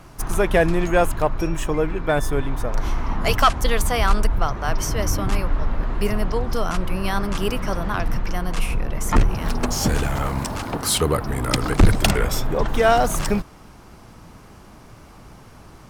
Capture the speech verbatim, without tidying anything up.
Kıza kendini biraz kaptırmış olabilir, ben söyleyeyim sana. Ay kaptırırsa yandık vallahi, bir süre sonra yok oluyor. Birini bulduğu an dünyanın geri kalanı arka plana düşüyor resmen ya. Selam. Kusura bakmayın abi, beklettim biraz. Yok ya, sıkıntı.